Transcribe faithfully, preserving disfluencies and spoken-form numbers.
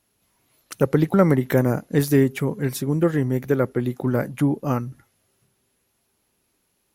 La película americana es de hecho el segundo remake de la película Ju-On.